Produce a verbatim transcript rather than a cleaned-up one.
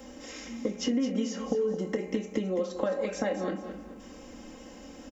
Actually, this whole detective thing was quite excitement.